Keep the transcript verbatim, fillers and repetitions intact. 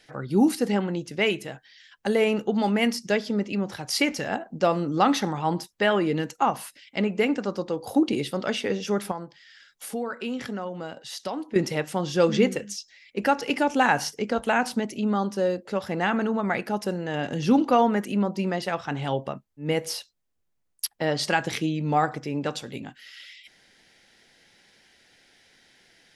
Je hoeft het helemaal niet te weten. Alleen op het moment dat je met iemand gaat zitten, dan langzamerhand peil je het af. En ik denk dat dat, dat ook goed is. Want als je een soort van vooringenomen standpunt hebt van zo zit het. Ik had, ik had laatst, ik had laatst met iemand, uh, ik zal geen namen noemen, maar ik had een, uh, een Zoom-call met iemand die mij zou gaan helpen. Met uh, strategie, marketing, dat soort dingen.